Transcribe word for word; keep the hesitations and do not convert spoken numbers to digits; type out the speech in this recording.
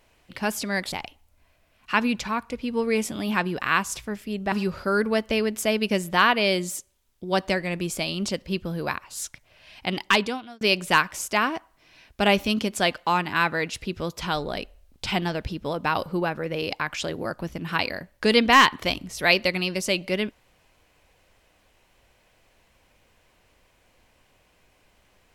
customer say? Have you talked to people recently? Have you asked for feedback? Have you heard what they would say? Because that is what they're going to be saying to people who ask. And I don't know the exact stat, but I think it's like on average, people tell like ten other people about whoever they actually work with and hire. Good and bad things, right? They're going to either say good and